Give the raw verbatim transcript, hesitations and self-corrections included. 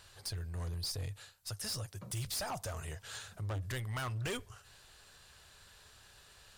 considered a northern state. It's like, this is like the deep south down here. Everybody drink Mountain Dew.